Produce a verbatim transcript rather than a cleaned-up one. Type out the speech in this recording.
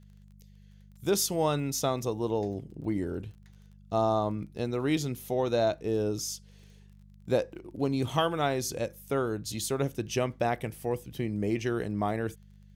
This one sounds a little weird. Um, and the reason for that is that when you harmonize at thirds, you sort of have to jump back and forth between major and minor.